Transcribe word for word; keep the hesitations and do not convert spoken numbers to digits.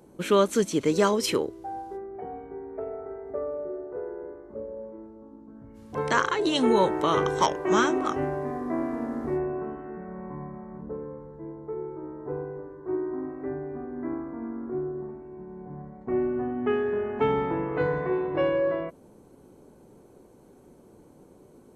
说自己的要求。答应我吧，好妈妈。